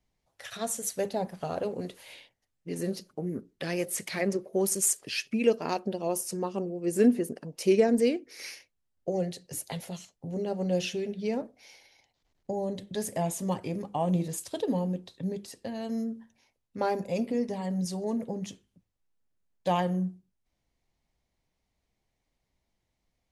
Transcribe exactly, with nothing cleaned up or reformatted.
krasses Wetter gerade und wir sind, um da jetzt kein so großes Spieleraten daraus zu machen, wo wir sind, wir sind am Tegernsee und es ist einfach wunder wunderschön hier. Und das erste Mal eben auch nie, das dritte Mal mit, mit ähm, meinem Enkel, deinem Sohn und deinem